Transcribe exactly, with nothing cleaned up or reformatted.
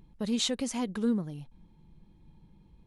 but he shook his head gloomily.